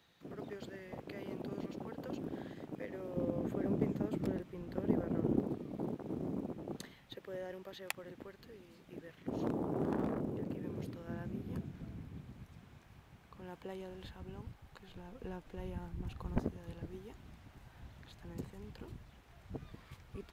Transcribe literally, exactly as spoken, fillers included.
propios de, que hay en todos los puertos, pero fueron pintados por el pintor Ibarrola. Se puede dar un paseo por el puerto y, y verlos. Y aquí vemos toda la villa, con la playa del Sablón, que es la, la playa más conocida de la villa, que está en el centro.